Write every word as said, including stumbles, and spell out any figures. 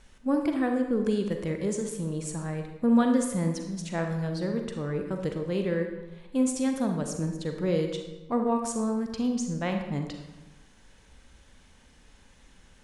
One can hardly believe that there is a seamy side when one descends from his travelling observatory a little later, and stands on Westminster Bridge, or walks along the Thames Embankment.